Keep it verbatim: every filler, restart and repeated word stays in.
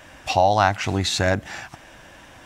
Paul actually said,